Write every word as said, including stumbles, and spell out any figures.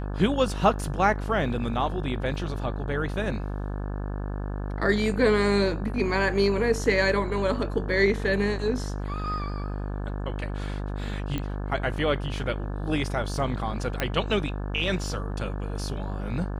Who was Huck's black friend in the novel The Adventures of Huckleberry Finn? Are you gonna be mad at me when I say I don't know what a Huckleberry Finn is? Okay. He, I, I feel like you should at least have some concept. I don't know the answer to this one.